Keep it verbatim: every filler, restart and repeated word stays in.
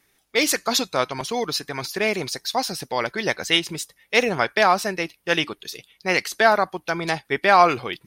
Meised kasutavad oma suuruse demonstreerimiseks vastase poole küljega seismist, erinevaid peaasendeid ja liigutusi, näiteks pea raputamine või pea all hoidmine.